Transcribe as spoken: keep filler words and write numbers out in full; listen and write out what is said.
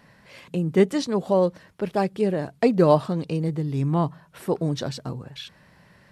En dit is nogal partykeer 'n uitdaging en 'n dilemma vir ons as ouers.